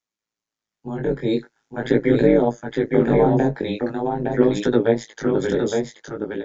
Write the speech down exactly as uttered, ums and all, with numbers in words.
Murder Creek, a tributary of Tonawanda Creek, flows to the west through the village.